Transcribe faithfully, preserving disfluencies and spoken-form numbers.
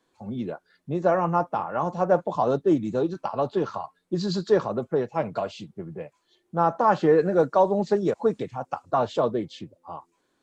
同意的。你只要让他打，然后他在不好的队里头一直打到最好，一直是最好的 player， 他很高兴，对不对？那大学那个高中生也会给他打到校队去的啊。